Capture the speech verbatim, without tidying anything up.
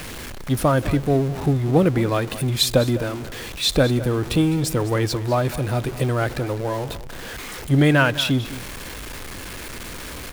You find people who you want to be like and you study them. You study their routines, their ways of life, and how they interact in the world. You may not achieve